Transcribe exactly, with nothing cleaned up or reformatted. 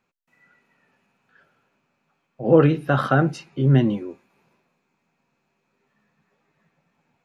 Ɣur-i taxxamt iman-iw.